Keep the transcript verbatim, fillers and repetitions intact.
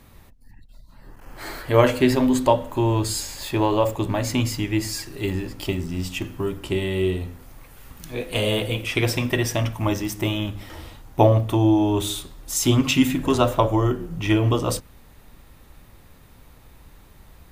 Eu acho que esse é um dos tópicos filosóficos mais sensíveis exi- que existe, porque é, é- chega a ser interessante como existem pontos científicos a favor de ambas as